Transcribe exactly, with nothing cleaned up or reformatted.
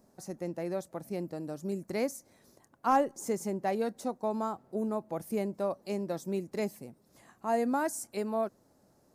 setenta y dos por ciento en dos mil tres al sesenta y ocho coma uno por ciento en dos mil trece. Además, hemos